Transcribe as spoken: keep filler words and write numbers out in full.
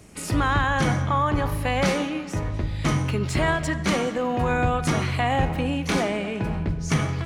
Smile on your face can tell today the world's a happy place.